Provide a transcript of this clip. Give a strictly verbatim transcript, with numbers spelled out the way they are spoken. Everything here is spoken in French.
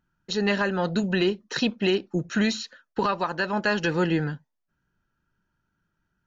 Généralement doublé, triplé ou plus pour avoir davantage de volume.